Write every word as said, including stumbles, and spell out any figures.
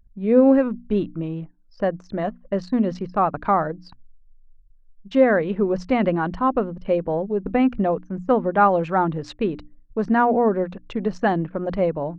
"You have beat me," said Smith as soon as he saw the cards. Jerry, who was standing on top of the table with the bank notes and silver dollars round his feet, was now ordered to descend from the table.